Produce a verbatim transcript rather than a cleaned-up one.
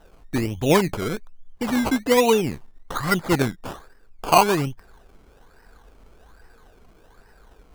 Being born to it is easygoing, confident, tolerant,